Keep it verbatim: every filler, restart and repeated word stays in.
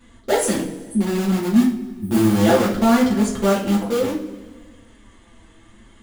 Listen. No reply to this polite inquiry.